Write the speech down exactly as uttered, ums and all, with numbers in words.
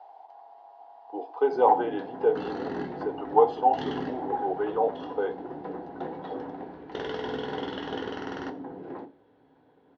Pour préserver les vitamines, cette boisson se trouve au rayon frais.